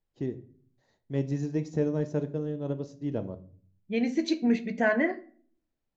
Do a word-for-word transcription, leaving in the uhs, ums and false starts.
Ki Medcezir'deki Serenay Sarıkan'ın arabası değil ama. Yenisi çıkmış bir tane.